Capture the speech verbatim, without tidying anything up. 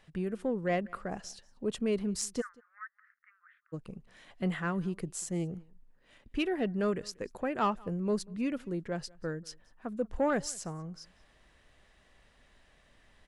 a beautiful red crest, which made him still more distinguished looking, and how he could sing. Peter had noticed that quite often the most beautifully dressed birds have the poorest songs.